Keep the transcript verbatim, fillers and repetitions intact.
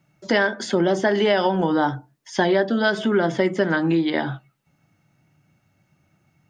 Ostean solasaldia egongo da, saiatu da zu lasaitzen langilea.